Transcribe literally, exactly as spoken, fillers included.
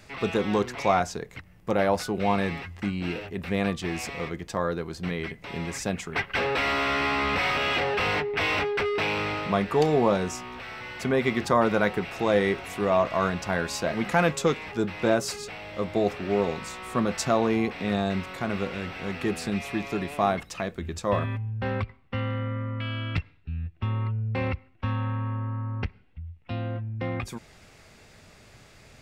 but that looked classic. But I also wanted the advantages of a guitar that was made in this century. My goal was to make a guitar that I could play throughout our entire set. We kind of took the best of both worlds from a Tele and kind of a, a Gibson three thirty-five type of guitar. It's